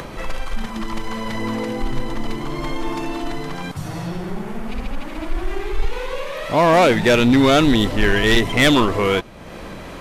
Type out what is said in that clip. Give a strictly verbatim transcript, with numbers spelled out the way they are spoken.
Alright, we got a new enemy here, a Hammerhood.